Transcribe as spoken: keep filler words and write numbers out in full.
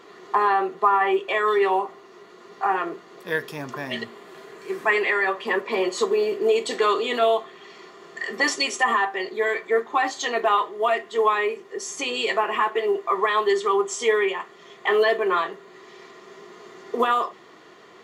um, by aerial um, air campaign. By an aerial campaign. So we need to go, you know, this needs to happen. Your your question about what do I see about happening around Israel with Syria and Lebanon. Well,